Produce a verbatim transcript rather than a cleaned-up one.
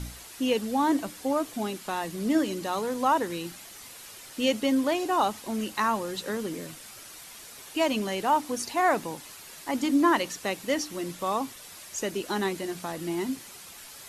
He had won a four point five million dollar lottery. He had been laid off only hours earlier. Getting laid off was terrible. I did not expect this windfall, said the unidentified man.